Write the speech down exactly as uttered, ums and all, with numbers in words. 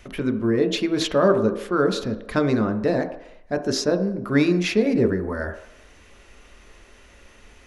Up to the bridge, he was startled at first at coming on deck at the sudden green shade everywhere.